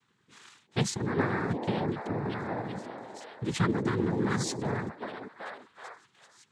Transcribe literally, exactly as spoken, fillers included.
e sono loro che diciamo danno un maschio